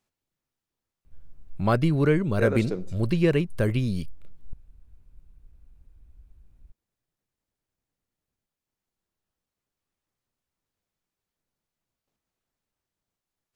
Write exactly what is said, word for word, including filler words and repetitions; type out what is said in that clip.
மதிஉறழ் மரபின் முதியரைத் தழீஇக்